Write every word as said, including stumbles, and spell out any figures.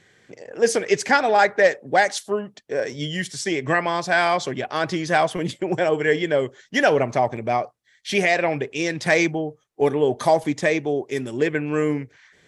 Listen, it's kind of like that wax fruit uh, you used to see at grandma's house or your auntie's house when you went over there. You know, you know what I'm talking about. She had it on the end table or the little coffee table in the living room.